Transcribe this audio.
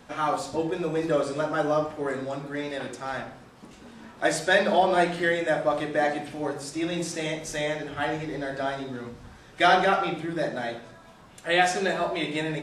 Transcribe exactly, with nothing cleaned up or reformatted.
house, open the windows, and let my love pour in one grain at a time. I spend all night carrying that bucket back and forth, stealing sand and hiding it in our dining room. God got me through that night. I asked him to help me again and again.